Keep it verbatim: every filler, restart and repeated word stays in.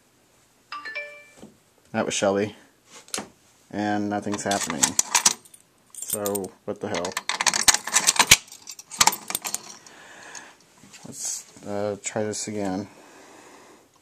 That was Shelby. And nothing's happening. So, what the hell? Let's uh, try this again.